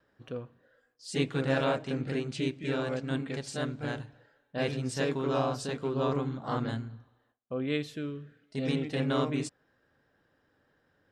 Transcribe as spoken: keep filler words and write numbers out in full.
sicut erat in principio et nunc et semper, et in saecula saeculorum. Amen. O Iesu, dimitte nobis